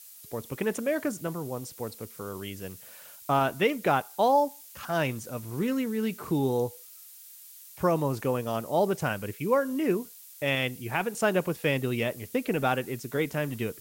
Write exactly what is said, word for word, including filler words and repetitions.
sportsbook, and it's America's number one sportsbook for a reason. Uh, they've got all kinds of really, really cool promos going on all the time. But if you are new and you haven't signed up with FanDuel yet and you're thinking about it, it's a great time to do it.